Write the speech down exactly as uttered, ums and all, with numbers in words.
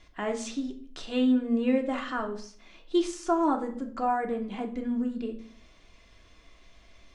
As he came near the house, he saw that the garden had been weeded.